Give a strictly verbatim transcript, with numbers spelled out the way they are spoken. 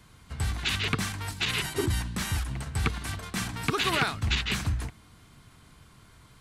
Look around!